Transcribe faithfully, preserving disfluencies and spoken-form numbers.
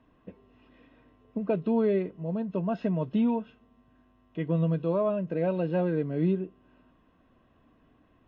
Nunca tuve momentos más emotivos que cuando me tocaba entregar la llave de Mevir